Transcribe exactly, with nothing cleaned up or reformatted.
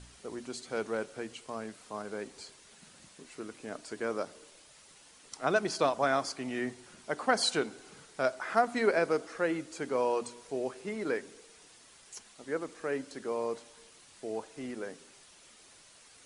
that we just heard read, page five fifty-eight, which we're looking at together. And let me start by asking you a question. Uh, have you ever prayed to God for healing? Have you ever prayed to God for healing?